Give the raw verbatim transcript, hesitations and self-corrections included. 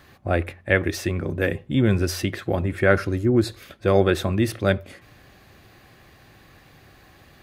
like every single day. Even the six one, if you actually use the always on display,